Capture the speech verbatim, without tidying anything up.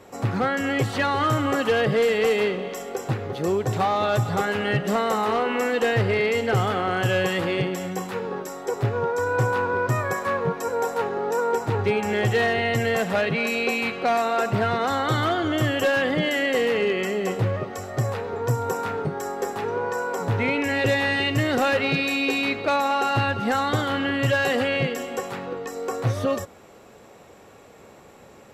घनश्याम रहे झूठा धन धाम रहे ना रहे। दिन रैन हरि का ध्यान रहे, दिन रैन हरि का ध्यान रहे। सुख